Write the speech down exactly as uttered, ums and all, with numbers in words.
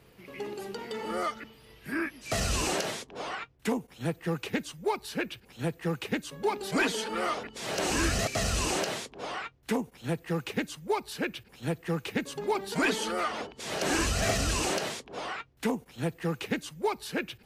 Don't let your kids what's it? Let your kids what's this? Don't let your kids what's it? Let your kids what's this? Don't let your kids what's it?